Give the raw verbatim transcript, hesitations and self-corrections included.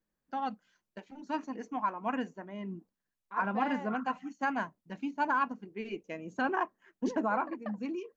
تقعد. ده في مسلسل اسمه على مر الزمان. على مر عارفاه. الزمان ده في سنة، ده في سنة قاعدة في البيت، يعني سنة مش هتعرفي تنزلي